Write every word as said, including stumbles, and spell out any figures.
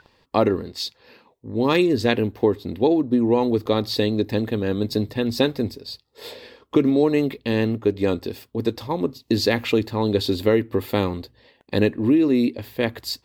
utterance. Why is that important? What would be wrong with God saying the Ten Commandments in ten sentences? Good morning and good Yontif. What the Talmud is actually telling us is very profound, and it really affects